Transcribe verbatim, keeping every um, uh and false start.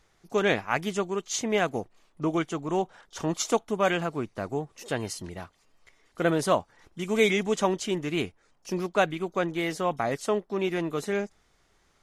권을 악의적으로 침해하고 노골적으로 정치적 도발을 하고 있다고 주장했습니다. 그러면서 미국의 일부 정치인들이 중국과 미국 관계에서 말썽꾼이 된 것을